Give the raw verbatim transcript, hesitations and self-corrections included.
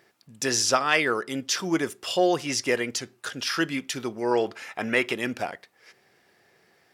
desire, intuitive pull he's getting to contribute to the world and make an impact.